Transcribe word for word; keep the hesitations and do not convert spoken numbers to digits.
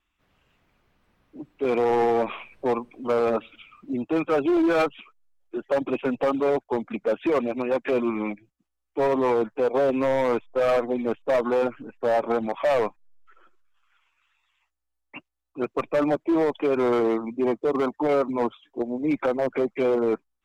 pero por las intensas lluvias están presentando complicaciones, ¿no? Ya que el, todo el terreno está algo inestable, está remojado. Es por tal motivo que el director del C U E R nos comunica, ¿no? que hay que